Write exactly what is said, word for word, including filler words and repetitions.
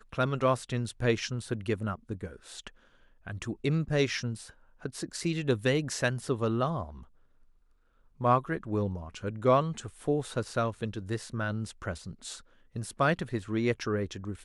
Clement Austin's patience had given up the ghost, and to impatience had succeeded a vague sense of alarm. Margaret Wilmot had gone to force herself into this man's presence, in spite of his reiterated refusal.